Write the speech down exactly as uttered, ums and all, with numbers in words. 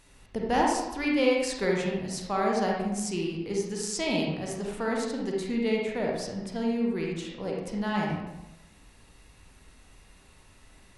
The best three-day excursion, as far as I can see, is the same as the first of the two-day trips until you reach Lake Tenaya.